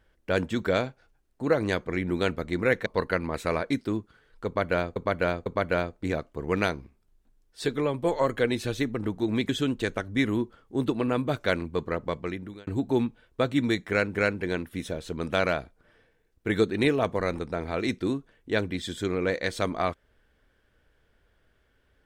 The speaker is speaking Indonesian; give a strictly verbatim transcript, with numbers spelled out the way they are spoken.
dan juga kurangnya perlindungan bagi mereka melaporkan masalah itu kepada kepada kepada pihak berwenang. Sekelompok organisasi pendukung Migration cetak biru untuk menambahkan beberapa pelindungan hukum bagi migran-migran dengan visa sementara. Berikut ini laporan tentang hal itu yang disusun oleh Esam Al.